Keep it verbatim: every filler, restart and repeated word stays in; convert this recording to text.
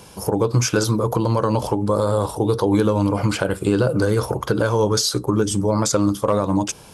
خروجات مش لازم بقى كل مرة نخرج بقى خروجة طويلة ونروح مش عارف ايه، لا ده هي خروجة القهوة بس، كل اسبوع مثلا نتفرج على ماتش